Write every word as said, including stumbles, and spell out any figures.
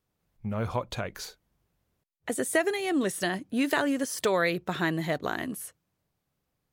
No hot takes. As a seven a m listener, you value the story behind the headlines.